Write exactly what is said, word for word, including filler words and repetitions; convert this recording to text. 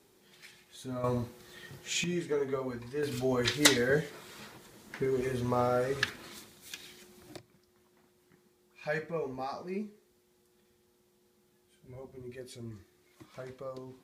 So she's going to go with this boy here, who is my Hypo Motley. So I'm hoping to get some Hypo